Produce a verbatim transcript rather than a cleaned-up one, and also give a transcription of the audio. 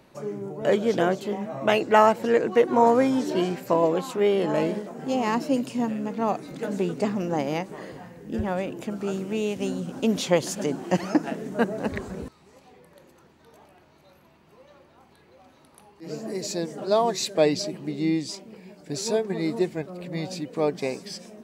Uh, you know, to make life a little bit more easy for us, really. Yeah, I think um, a lot can be done there. You know, it can be really interesting. It's a large space that can be used for so many different community projects.